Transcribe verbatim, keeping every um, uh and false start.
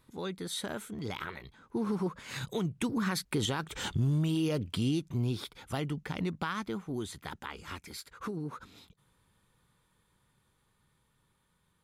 wollte surfen lernen. Uhuhu. Und du hast gesagt, mehr geht nicht, weil du keine Badehose dabei hattest. Uhuhu.